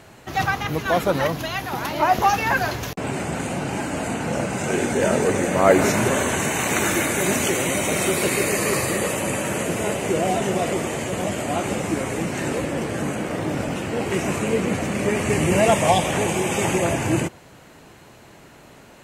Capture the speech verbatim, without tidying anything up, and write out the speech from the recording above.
Não passa não. Vai, Morena! Tem água demais. Esse aqui não era barro.